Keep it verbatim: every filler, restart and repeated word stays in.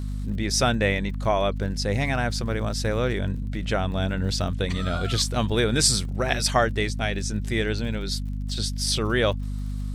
It'd be a Sunday, and he'd call up and say, hang on, I have somebody who wants to say hello to you, and it'd be John Lennon or something, you know. It's just unbelievable. And this is Raz Hard Day's Night is in theaters. I mean, it was just surreal.